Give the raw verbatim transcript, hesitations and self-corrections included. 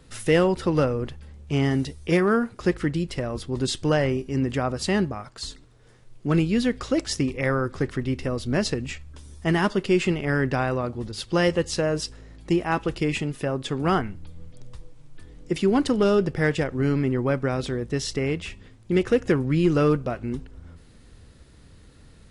fail to load, and error click for details will display in the Java Sandbox. When a user clicks the error click for details message, an application error dialog will display that says the application failed to run. If you want to load the Parachat room in your web browser at this stage, you may click the Reload button